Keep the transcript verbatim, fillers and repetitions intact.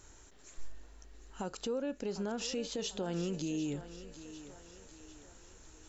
актеры признавшиеся что они геи